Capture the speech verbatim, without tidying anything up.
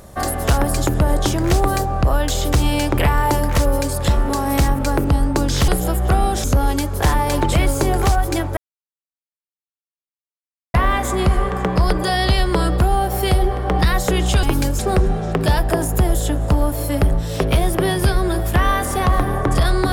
Спросишь, почему я больше не играю грусть? Мой абонент большинство в прошлом зоне твоих. Ведь сегодня праздник. Удали мой профиль, наши чувства не взлом, как остывший кофе. Из безумных фраз я